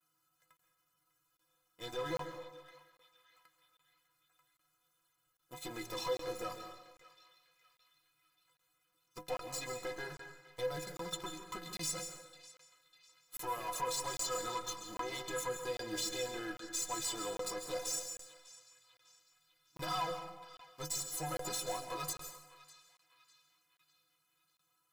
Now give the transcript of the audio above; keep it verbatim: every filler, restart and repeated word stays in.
And there we go. We can make the height of the, the buttons even bigger, and I think it looks pretty pretty decent. For, uh, for a slicer, it looks way different than your standard slicer that looks like this. Now, let's format this one, but let's